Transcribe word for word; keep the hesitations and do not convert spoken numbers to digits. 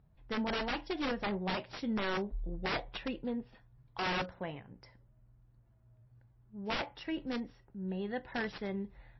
then what I like to do is I like to know what treatments are planned. What treatments may the person